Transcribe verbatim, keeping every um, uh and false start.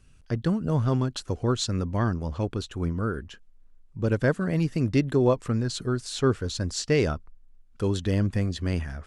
I don't know how much the horse in the barn will help us to emerge, but if ever anything did go up from this Earth's surface and stay up, those damn things may have.